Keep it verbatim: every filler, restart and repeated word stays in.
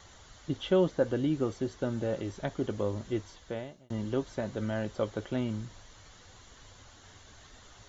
It shows that the legal system there is equitable, it's fair, and it looks at the merits of the claim.